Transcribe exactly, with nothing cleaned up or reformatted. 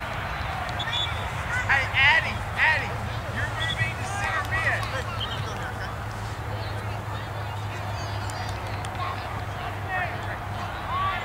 Hey, Addie, Addie, you're moving to center mid.